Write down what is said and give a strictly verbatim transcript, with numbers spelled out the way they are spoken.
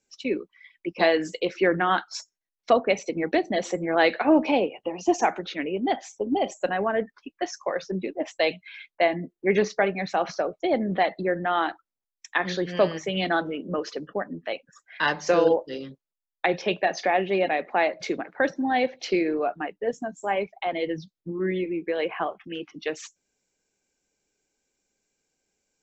too. Because if you're not focused in your business and you're like, oh, okay, there's this opportunity and this and this, and I want to take this course and do this thing, then you're just spreading yourself so thin that you're not actually mm-hmm. focusing in on the most important things. Absolutely. So I take that strategy and I apply it to my personal life, to my business life, and it has really, really helped me to just